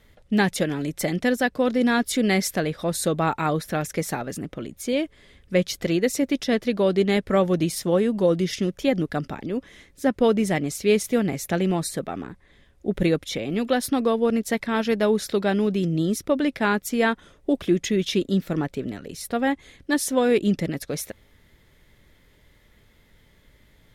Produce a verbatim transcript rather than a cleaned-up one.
Nacionalni centar za koordinaciju nestalih osoba Australske savezne policije već trideset četiri godine provodi svoju godišnju tjednu kampanju za podizanje svijesti o nestalim osobama. U priopćenju glasnogovornica kaže da usluga nudi niz publikacija, uključujući informativne listove, na svojoj internetskoj stranici.